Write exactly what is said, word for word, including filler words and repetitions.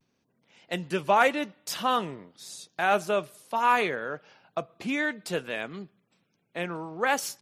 And divided tongues as of fire appeared to them and rested